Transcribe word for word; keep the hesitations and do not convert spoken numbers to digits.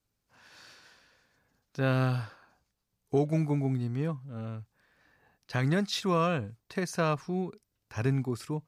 자, 오공공공님이요. 어, 작년 칠월 퇴사 후 다른 곳으로